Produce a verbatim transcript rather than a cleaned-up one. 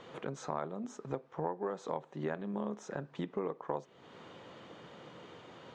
in silence the progress of the animals and people across